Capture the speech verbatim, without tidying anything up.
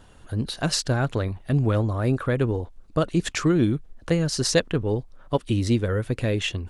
are startling and well-nigh incredible, but if true, they are susceptible of easy verification.